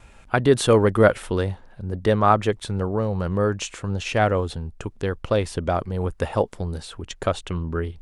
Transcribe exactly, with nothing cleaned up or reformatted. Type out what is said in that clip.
I did so regretfully, and the dim objects in the room emerged from the shadows and took their place about me with the helpfulness which custom breeds.